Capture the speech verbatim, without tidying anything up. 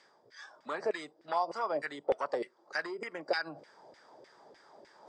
เหมือนคดีมองเท่าเป็นคดีปกติคดีที่เป็นการ